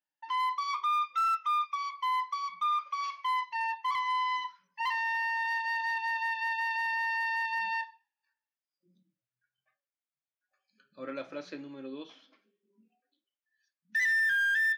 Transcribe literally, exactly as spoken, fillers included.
Ahora la frase número dos.